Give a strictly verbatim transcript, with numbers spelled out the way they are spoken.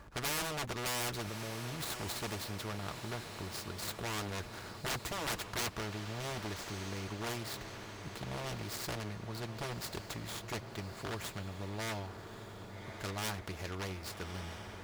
providing that the lives of the more useful citizens were not recklessly squandered, or too much property needlessly laid waste. The community's sentiment was against a too strict enforcement of the law, but Calliope had raised the limit.